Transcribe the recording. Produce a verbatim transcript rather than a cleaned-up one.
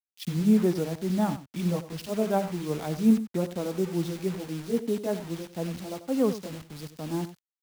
چینی وزارت نفت این ناخوش‌ها را در حورالعظیم یا تالاب بزرگ حقیقه که یکی از بزرگترین تالاب‌های استان خوزستان است